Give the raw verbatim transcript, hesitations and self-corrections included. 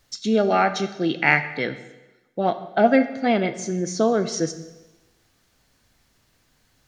geologically active, while other planets in the solar system